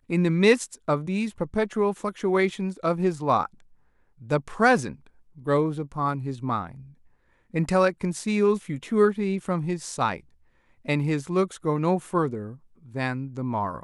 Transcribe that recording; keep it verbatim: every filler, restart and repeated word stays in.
In the midst of these perpetual fluctuations of his lot, the present grows upon his mind, until it conceals futurity from his sight, and his looks go no further than the morrow.